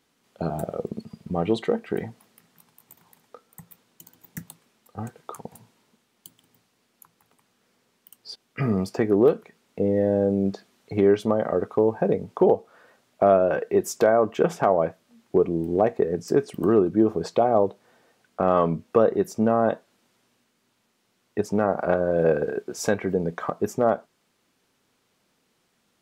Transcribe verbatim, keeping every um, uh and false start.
uh, modules directory. Article. So, let's take a look, and here's my article heading. Cool. Uh, it's styled just how I would like it. It's it's really beautifully styled, um, but it's not it's not uh, centered in the. It's not